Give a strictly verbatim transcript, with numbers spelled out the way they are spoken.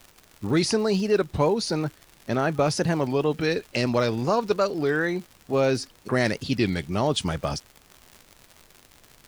recently he did a post and and I busted him a little bit. And what I loved about Larry was, granted, he didn't acknowledge my bust.